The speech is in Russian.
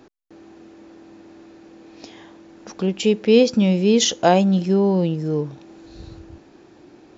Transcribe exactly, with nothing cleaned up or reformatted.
включи песню виш ай нью ю